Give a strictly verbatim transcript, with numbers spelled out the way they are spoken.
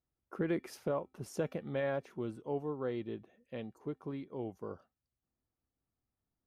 Critics felt the second match was overrated and quickly over.